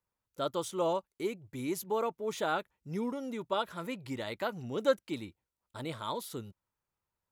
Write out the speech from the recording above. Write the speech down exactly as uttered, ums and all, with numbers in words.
ता तसलो एक बेस बरो पोशाख निवडून दिवपाक हांवें गिरायकाक मदत केली आनी हांव संतुश्ट